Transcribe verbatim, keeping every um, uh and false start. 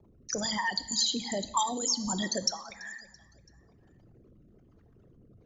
glad, as she had always wanted a daughter.